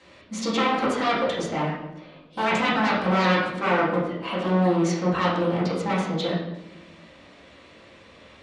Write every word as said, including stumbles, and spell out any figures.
Mister John Fitzherbert was there. He had ridden up an Arab floor with heavy knees from paddling and its messenger.